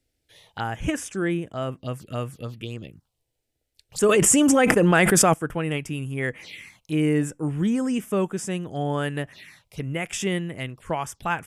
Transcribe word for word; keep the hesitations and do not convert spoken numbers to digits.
uh, history of, of, of, of gaming. So it seems like that Microsoft for twenty nineteen here is really focusing on connection and cross-platform